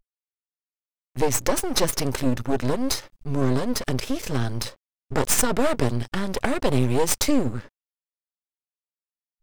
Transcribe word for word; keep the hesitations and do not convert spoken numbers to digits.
This doesn't just include woodland, moorland and heathland, but suburban and urban areas too.